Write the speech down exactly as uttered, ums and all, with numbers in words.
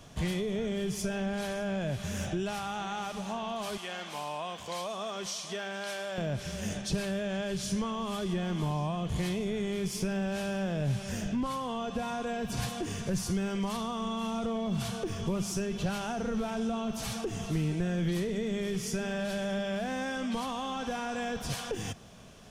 خیس لبهای ما خشکه، چشمای ما خیسه، مادرت اسم ما رو واسه کربلات می نویسه. مادرت